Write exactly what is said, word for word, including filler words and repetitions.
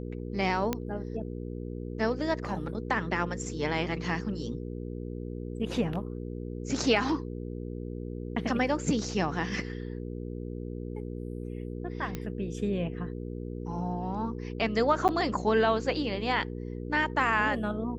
แล้วเราเทียบแล้วเลือดของมนุษย์ต่างดาวมันสีอะไรกันคะคุณหญิงสีเขียวสีเขียวทำไมต้องสีเขียวคะก็ต่างสปีชีส์ค่ะอ๋อแอมนึกว่าเขาเหมือนคนเราซะอีกแล้วเนี่ยหน้าตาเหมือนนรก